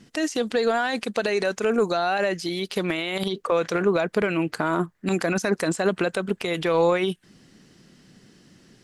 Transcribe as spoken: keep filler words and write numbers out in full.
Siempre digo, ay, que para ir a otro lugar allí, que México, otro lugar, pero nunca, nunca nos alcanza la plata porque yo voy